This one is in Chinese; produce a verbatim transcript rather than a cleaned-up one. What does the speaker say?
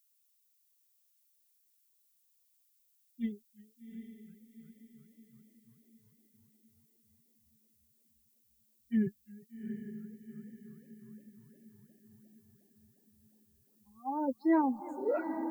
嗯。嗯。哦，这样子。